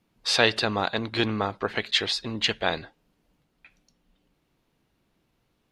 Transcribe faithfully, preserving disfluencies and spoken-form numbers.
Saitama and Gunma Prefectures in Japan.